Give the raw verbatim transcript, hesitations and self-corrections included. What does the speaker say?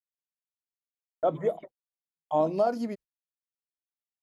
Ya bir anlar gibi